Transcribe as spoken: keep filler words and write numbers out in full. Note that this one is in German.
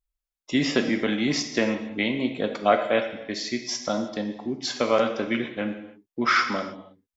Dieser überließ den wenig ertragreichen Besitz dann dem Gutsverwalter Wilhelm Buschmann.